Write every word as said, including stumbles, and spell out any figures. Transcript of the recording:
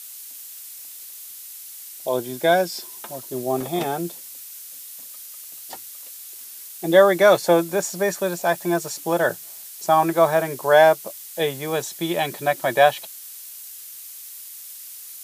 Apologies guys, working one hand. And there we go. So this is basically just acting as a splitter. So I'm going to go ahead and grab a U S B and connect my dash cam.